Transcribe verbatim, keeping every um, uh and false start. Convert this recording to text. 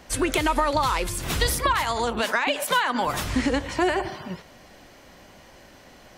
This weekend of our lives. Just smile a little bit, right? Smile more.